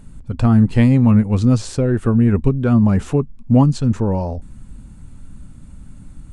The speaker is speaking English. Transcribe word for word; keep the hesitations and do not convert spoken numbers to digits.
The time came when it was necessary for me to put down my foot once and for all.